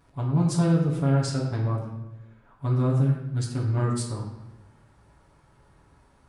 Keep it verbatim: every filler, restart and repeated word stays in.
On one side of the fire sat my mother, on the other Mister Murdstone.